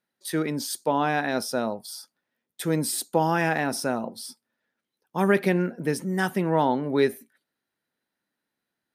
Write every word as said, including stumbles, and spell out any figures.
to inspire ourselves, to inspire ourselves. I reckon there's nothing wrong with